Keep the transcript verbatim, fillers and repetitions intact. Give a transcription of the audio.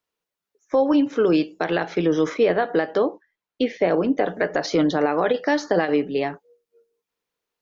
Fou influït per la filosofia de Plató i féu interpretacions al·legòriques de la Bíblia.